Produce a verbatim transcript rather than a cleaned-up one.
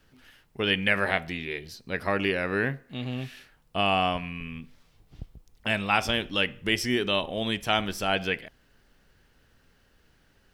where they never have D Js, like hardly ever. Mm-hmm. Um, and last night, like basically the only time besides like